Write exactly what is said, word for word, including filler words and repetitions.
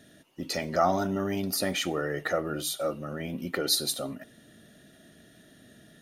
The Tangalan Marine Sanctuary covers of marine ecosystem.